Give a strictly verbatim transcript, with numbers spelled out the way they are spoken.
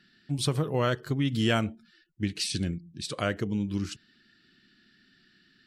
Bu sefer o ayakkabıyı giyen bir kişinin işte ayakkabının duruş